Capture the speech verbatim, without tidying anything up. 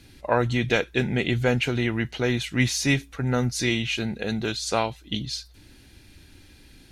argued that it may eventually replace received pronunciation in the Southeast.